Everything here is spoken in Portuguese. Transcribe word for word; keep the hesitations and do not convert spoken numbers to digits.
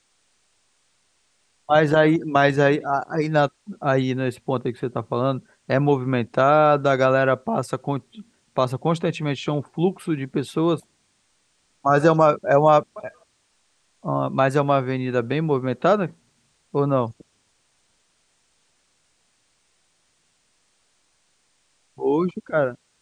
Mas aí, mas aí, a- aí, na, aí nesse ponto aí que você está falando, é movimentado, a galera passa, con- passa constantemente, é um fluxo de pessoas, mas é uma, é uma, ah, mas é uma avenida bem movimentada ou não? Hoje, cara.